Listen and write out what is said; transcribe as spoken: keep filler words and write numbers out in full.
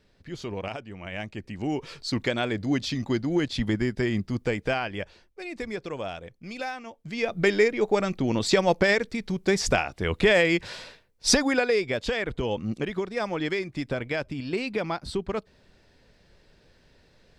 Più solo radio, ma è anche tivù, sul canale duecentocinquantadue ci vedete in tutta Italia. Venitemi a trovare, Milano, via Bellerio quarantuno, siamo aperti tutta estate, ok? Segui la Lega, certo, ricordiamo gli eventi targati Lega, ma soprattutto